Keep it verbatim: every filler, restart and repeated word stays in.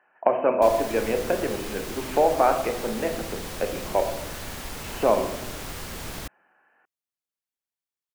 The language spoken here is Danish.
og som ofte bliver mere tredimensionelt. Du får faktisk en fornemmelse af din krop, som